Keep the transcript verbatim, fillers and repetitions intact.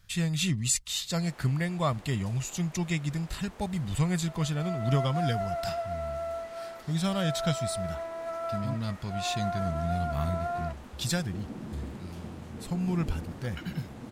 시행 시 위스키 시장의 급냉과 함께 영수증 쪼개기 등 탈법이 무성해질 것이라는 우려감을 내보였다. 음. 여기서 하나 예측할 수 있습니다. 김영란법이 시행되면 은행가 망하겠군요. 기자들이 음. 선물을 받을 때